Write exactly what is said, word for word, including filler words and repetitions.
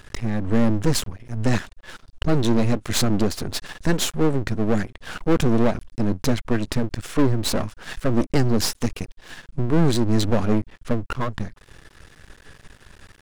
Tad ran this way and that, plunging ahead for some distance, then swerving to the right or to the left in a desperate attempt to free himself from the endless thicket, bruising his body from contact